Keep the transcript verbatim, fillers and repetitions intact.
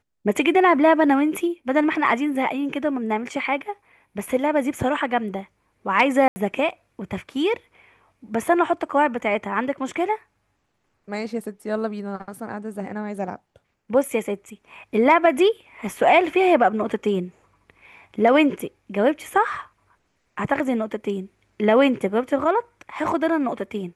ما تيجي نلعب لعبة انا وانتي بدل ما احنا قاعدين زهقانين كده وما بنعملش حاجة. بس اللعبة دي بصراحة جامدة وعايزة ذكاء وتفكير. بس انا احط القواعد بتاعتها، عندك مشكلة؟ ماشي يا ستي، يلا بينا. انا اصلا قاعده زهقانه وعايزه العب. بص يا ستي، اللعبة دي السؤال فيها هيبقى بنقطتين. لو انتي جاوبتي صح هتاخدي النقطتين، لو انت جاوبتي غلط هاخد انا النقطتين.